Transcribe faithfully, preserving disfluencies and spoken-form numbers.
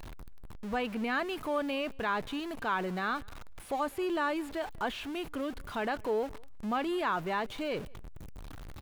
વૈજ્ઞાનિકોને પ્રાચીન કાળના ફોસિલાઇઝ્ડ અશ્મિકૃત ખડકો મળી આવ્યા છે.